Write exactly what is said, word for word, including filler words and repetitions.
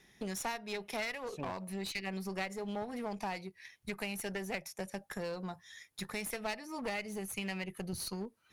sabe? Eu quero, Sim. óbvio, chegar nos lugares, eu morro de vontade de conhecer o deserto do Atacama, de conhecer vários lugares, assim, na América do Sul.